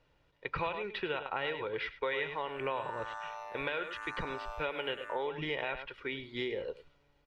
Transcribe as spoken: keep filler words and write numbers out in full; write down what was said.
According to the Irish Brehon laws, a marriage becomes permanent only after three years.